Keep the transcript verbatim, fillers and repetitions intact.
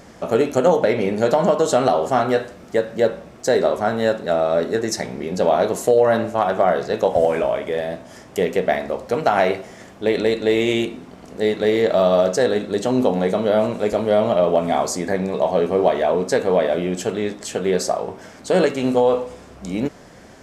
佢佢都好俾面，佢當初都想留翻一一一即係留翻一誒一啲情面，就話一個 foreign virus 一個外來嘅嘅嘅病毒。咁但係你你你你你誒即係你你中共你咁樣你咁樣誒混淆視聽落去，佢唯有即係佢唯有要出呢出呢一手，所以你見過演。